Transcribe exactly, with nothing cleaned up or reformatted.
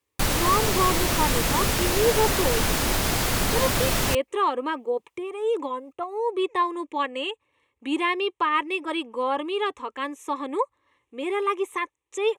श्रम गर्नुपर्ने त तिमी जस्तो होइन, तर ती क्षेत्रहरूमा घोप्टेरै घन्टौँ बिताउनु पर्ने, बिरामी पार्ने गरी गर्मी र थकान सहनु मेरा लागि साँच्चै